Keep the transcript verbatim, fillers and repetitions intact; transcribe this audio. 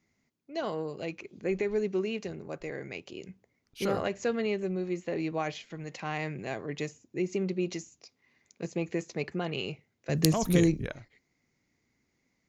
No, like like they really believed in what they were making. You sure. know, like so many of the movies that you watched from the time that were just, they seem to be just, let's make this to make money. But this okay, really, yeah.